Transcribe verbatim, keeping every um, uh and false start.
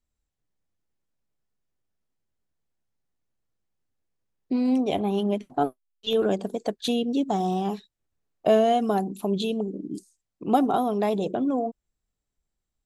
Ừ, dạo này người ta có yêu rồi, ta phải tập gym với bà. Ê mà phòng gym mới mở gần đây đẹp lắm luôn.